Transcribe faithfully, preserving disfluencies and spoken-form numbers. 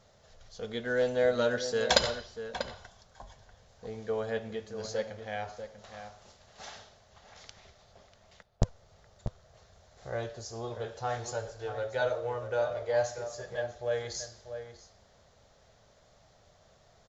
So get her in there, let her sit, let her sit. Then you can go ahead and get to the second half. Alright, this is a little bit time sensitive. I've got it warmed up, my gasket's sitting in place.